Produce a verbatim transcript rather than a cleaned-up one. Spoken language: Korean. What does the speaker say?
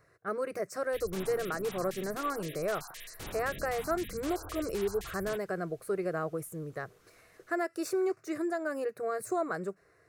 아무리 대처를 해도 문제는 많이 벌어지는 상황인데요. 대학가에선 등록금 일부 반환에 관한 목소리가 나오고 있습니다. 한 학기 십육 주 현장 강의를 통한 수업 만족